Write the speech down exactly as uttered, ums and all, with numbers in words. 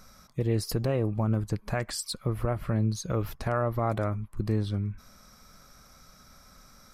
It is today one of the texts of reference of Theravada Buddhism.